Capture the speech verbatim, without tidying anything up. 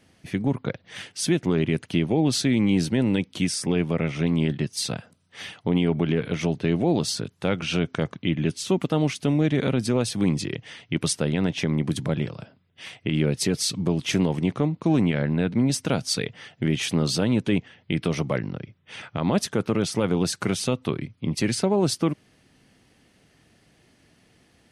фигурка, светлые редкие волосы и неизменно кислое выражение лица. У нее были желтые волосы, так же, как и лицо, потому что Мэри родилась в Индии и постоянно чем-нибудь болела. Ее отец был чиновником колониальной администрации, вечно занятый и тоже больной. А мать, которая славилась красотой, интересовалась только